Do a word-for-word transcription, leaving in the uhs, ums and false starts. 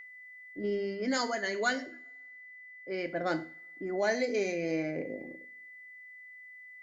Y no, bueno, igual, eh, perdón, igual... Eh,